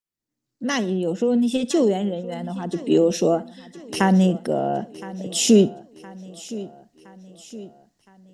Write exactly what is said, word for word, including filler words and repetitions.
那也有时候那些救援人员的话，就比如说他那个去去。